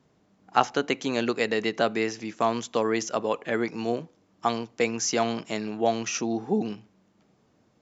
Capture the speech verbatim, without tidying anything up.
after taking a look at the database we found stories about Eric Moo Ang Peng Siong and Wong Shu Hoong